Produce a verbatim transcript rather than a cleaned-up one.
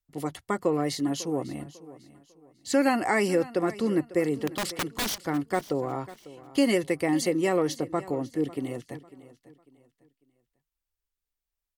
saapuvat pakolaisina Suomeen. Sodan aiheuttama tunneperintö tuskin koskaan katoaa keneltäkään sen jaloista pakoon pyrkineeltä.